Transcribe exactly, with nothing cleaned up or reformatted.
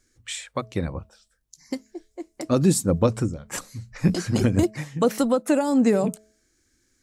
Bak gene batırdı. Adı üstünde batı zaten. Batı batıran diyor.